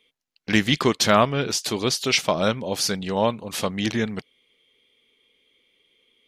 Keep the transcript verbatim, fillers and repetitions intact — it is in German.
Levico Terme ist touristisch vor allem auf Senioren und Familien mit